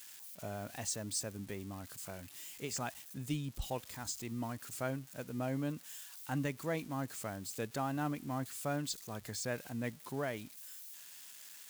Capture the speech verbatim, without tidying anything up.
uh, S M seven B microphone. It's like the podcasting microphone at the moment, and they're great microphones. They're dynamic microphones, like I said, and they're great